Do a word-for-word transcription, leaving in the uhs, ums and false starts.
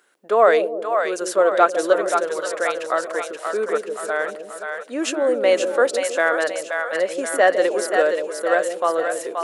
Dory, Dory, who was a sort of Doctor Livingstone where strange articles of food were concerned, usually made the first experiment, and if he said that it was good, the rest followed suit.